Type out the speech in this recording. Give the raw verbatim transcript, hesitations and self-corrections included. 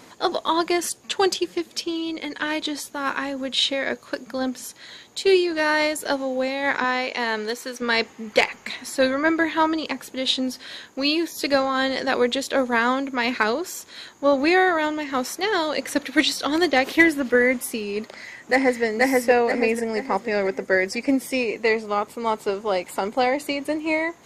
of August twenty fifteen, and I just thought I would share a quick glimpse to you guys of where I am. This is my deck. So remember how many expeditions we used to go on that were just around my house? Well, we're around my house now, except we're just on the deck. Here's the bird seed that has been that has so that amazingly has been, popular with the birds. You can see there's lots and lots of like sunflower seeds in here.